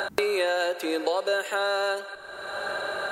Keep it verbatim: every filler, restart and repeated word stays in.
والعاديات ضبحا